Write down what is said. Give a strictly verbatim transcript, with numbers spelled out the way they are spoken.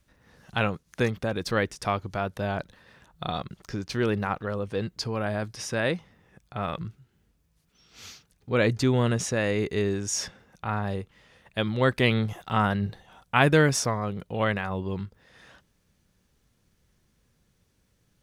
I don't think that it's right to talk about that um, because it's really not relevant to what I have to say. Um, what I do want to say is I am working on either a song or an album.